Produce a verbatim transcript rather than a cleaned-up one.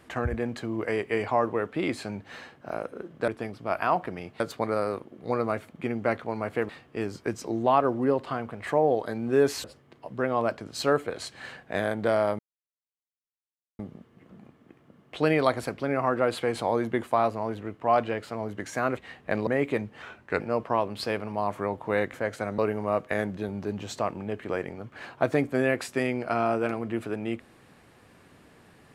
turn it into a, a hardware piece, and uh, that things about alchemy. That's one of the, one of my, getting back to one of my favorite, is it's a lot of real-time control, and this bring all that to the surface. And um, plenty, like I said, plenty of hard drive space, all these big files and all these big projects and all these big sound effects, and making no problem saving them off real quick, effects that I'm loading them up, and then, then just start manipulating them. I think the next thing uh, that I'm going to do for the Nikon